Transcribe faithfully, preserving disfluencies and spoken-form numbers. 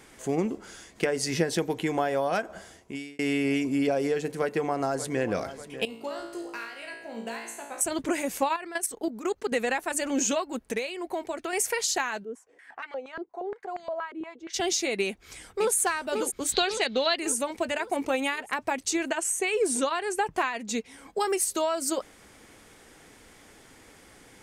fundo, que a exigência é um pouquinho maior, e, e aí a gente vai ter uma análise melhor. Enquanto a Arena Condá está passando por reformas, o grupo deverá fazer um jogo-treino com portões fechados amanhã contra o Olaria de Xanxerê. No sábado, os torcedores vão poder acompanhar a partir das seis horas da tarde. O amistoso